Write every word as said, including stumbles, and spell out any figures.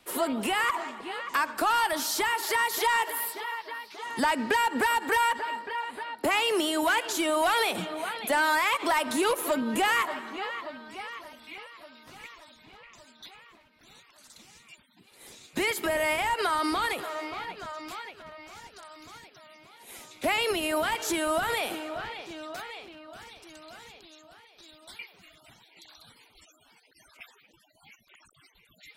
Forgot, I called a shot, shot, shot. Like blah, blah, blah. Pay me what you want me. Don't act like you forgot. Bitch better have my money. Pay me what you want me.